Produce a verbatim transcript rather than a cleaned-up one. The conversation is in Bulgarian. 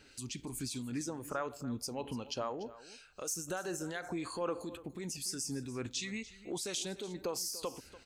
звучи професионализъм в работата ни от самото начало, създаде за някои хора, които по принцип са си недоверчиви, усещането ми то сто процента